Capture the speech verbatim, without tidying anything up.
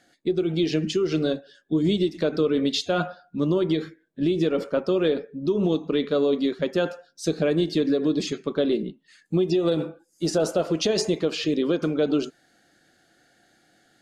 и другие жемчужины увидеть, которые мечта многих лидеров, которые думают про экологию, хотят сохранить ее для будущих поколений. Мы делаем и состав участников шире. В этом году